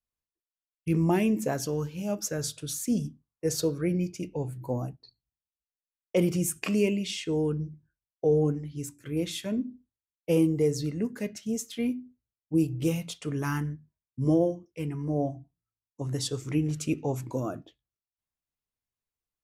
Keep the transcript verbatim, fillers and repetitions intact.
reminds us or helps us to see the sovereignty of God. And it is clearly shown on his creation. And as we look at history, we get to learn more and more of the sovereignty of God.